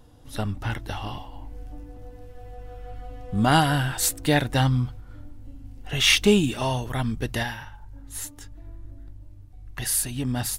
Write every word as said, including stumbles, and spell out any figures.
زنپرده ها. مست گردم رشته ای آرم به دست، قصه مست